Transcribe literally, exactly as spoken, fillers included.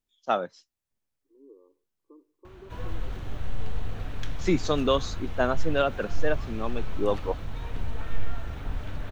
¿sabes? Sí, son dos y están haciendo la tercera, si no me equivoco.